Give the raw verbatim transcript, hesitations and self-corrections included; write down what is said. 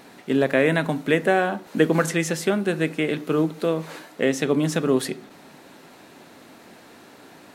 en la cadena completa de comercialización desde que el producto eh, se comienza a producir.